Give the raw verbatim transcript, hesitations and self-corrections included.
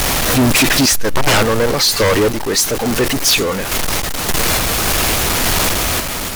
di un ciclista italiano nella storia di questa competizione.